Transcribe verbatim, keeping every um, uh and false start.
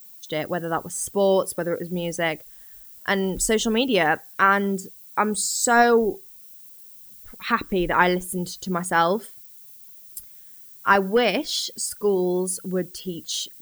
it, whether that was sports, whether it was music and social media. And I'm so happy that I listened to myself. I wish schools would teach